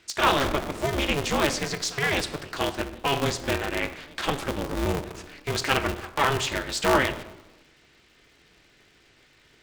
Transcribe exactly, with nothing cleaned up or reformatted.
Scholar, but before meeting Joyce, his experience with the cult had always been at a comfortable remove. He was kind of an armchair historian.